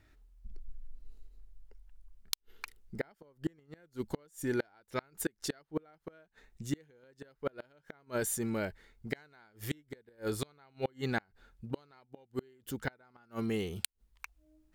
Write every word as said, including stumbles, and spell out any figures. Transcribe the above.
Gulf of Guinea nye dukɔ si le Atlantic tsiaƒu la ƒe dzieheɣedzeƒe le xexea me si me Ghana vi geɖe zɔna mɔ yina gbɔna bɔbɔe tukaɖamanɔmee.